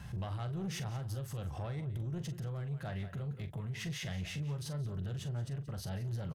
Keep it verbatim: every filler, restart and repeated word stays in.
बहादूर शाह जफर हो एक दूरचित्रवाणी कार्यक्रम एकोणीसशे शहाऐंशी वर्सा दूरदर्शनाचेर प्रसारीत जालो।